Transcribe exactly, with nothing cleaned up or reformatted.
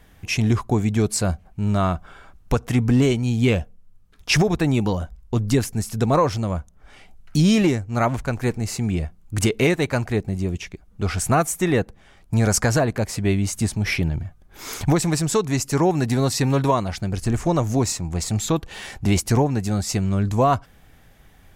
очень легко ведется на потребление чего бы то ни было, от девственности до мороженого, или нравы в конкретной семье, где этой конкретной девочке до шестнадцати лет не рассказали, как себя вести с мужчинами. восемь восемьсот двести ровно девяносто семь ноль два наш номер телефона. восемь восемьсот двести ровно девяносто семь ноль два.